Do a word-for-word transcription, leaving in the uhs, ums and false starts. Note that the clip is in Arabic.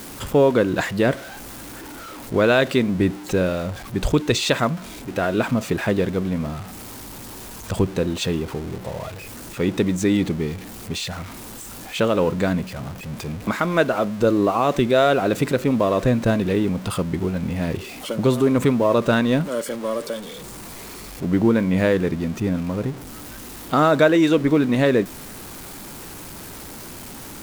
فوق الأحجار، ولكن بت بتخت الشحم بتاع اللحمة في الحجر قبل ما تخت الشيء فوق طوالي، فأنت بتزيته بالشحم. شغلة أورجانيك كمان فهمتني. محمد عبد العاطي قال على فكرة في مباراتين تاني لأي منتخب بيقول النهائي، وقصده إنه في مباراة تانية في مباراة تانية وبيقول النهائي لأرجنتين المغرب. آه قال أي زول بيقول النهائي